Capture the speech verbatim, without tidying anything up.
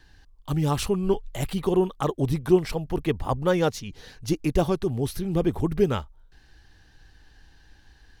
আমি আসন্ন একীকরণ আর অধিগ্রহণ সম্পর্কে ভাবনায় আছি যে এটা হয়তো মসৃণভাবে ঘটবে না।